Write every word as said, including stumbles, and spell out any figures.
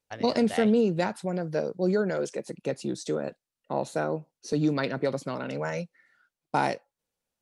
Well, and for me, that's one of the, well, your nose gets gets used to it also. So you might not be able to smell it anyway. But